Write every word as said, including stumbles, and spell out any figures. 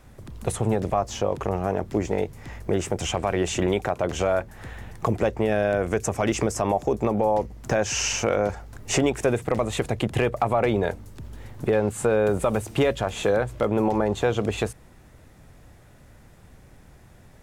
dosłownie dwa trzy okrążenia później mieliśmy też awarię silnika, także kompletnie wycofaliśmy samochód, no bo też e, silnik wtedy wprowadza się w taki tryb awaryjny, więc e, zabezpiecza się w pewnym momencie, żeby się